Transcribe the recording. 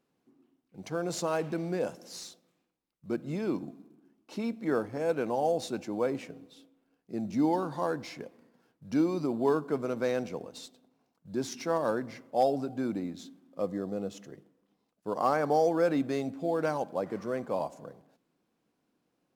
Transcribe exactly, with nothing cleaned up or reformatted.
and turn aside to myths. But you, keep your head in all situations. Endure hardship. Do the work of an evangelist. Discharge all the duties of your ministry. For I am already being poured out like a drink offering,